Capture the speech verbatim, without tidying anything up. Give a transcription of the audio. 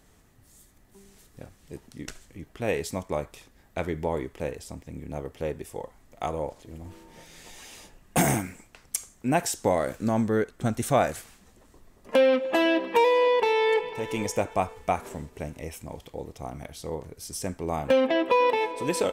yeah, it, you you play. It's not like every bar you play is something you never played before at all, you know. Next bar, number twenty-five. Taking a step back back from playing eighth note all the time here. So it's a simple line. So these are